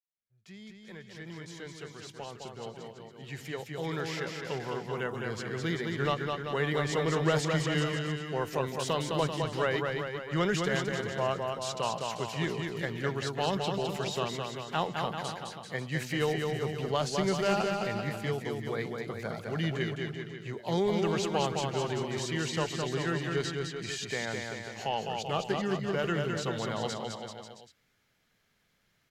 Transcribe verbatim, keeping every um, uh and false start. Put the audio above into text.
Deep in a genuine sense of responsibility, you feel ownership over whatever it is you're leading. You're not, you're not waiting on someone to rescue you or from some lucky break. You understand that the buck stops with you, and you're responsible for some outcomes. And you feel the blessing of that, and you feel the weight of that. What do you do? You own the responsibility. When you see yourself as a leader, you just you stand tall. It's not that you're better than someone else.